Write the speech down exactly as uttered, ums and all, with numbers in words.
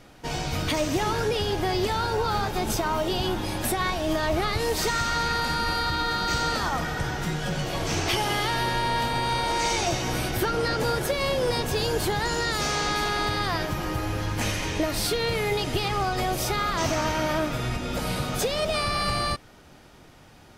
还有你的，有我的脚印在那燃烧。嘿，放荡不羁的青春啊，那是你给我留下的纪念。